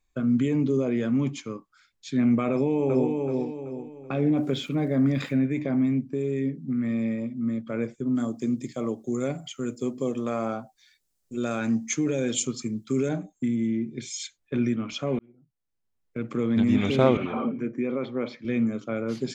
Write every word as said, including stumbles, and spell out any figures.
también dudaría mucho. Sin embargo, hay una persona que a mí genéticamente me, me parece una auténtica locura, sobre todo por la, la anchura de su cintura, y es el dinosaurio. El proveniente el dinosaurio. De, de tierras brasileñas. La verdad es